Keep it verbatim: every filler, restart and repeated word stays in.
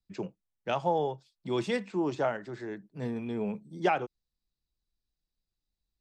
重。然后有些猪肉馅儿就是那那种亚洲